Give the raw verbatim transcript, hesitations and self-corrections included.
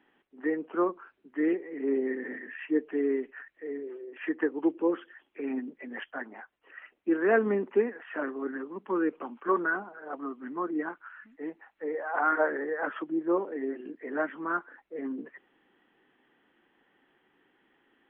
dentro de eh, siete, eh, siete grupos en, en España. Y realmente, salvo en el grupo de Pamplona, hablo de memoria, eh, eh, ha, eh, ha subido el, el asma en